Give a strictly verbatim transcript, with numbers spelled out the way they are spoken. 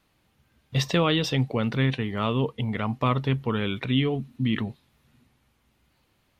Este valle se encuentra irrigado en gran parte por el río Virú.